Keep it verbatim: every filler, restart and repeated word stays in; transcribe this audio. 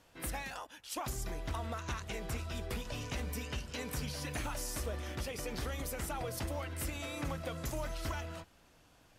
town. Trust me, I'm my I N D E P E N D E N T shit hustling. Chasing dreams since I was fourteen with the four track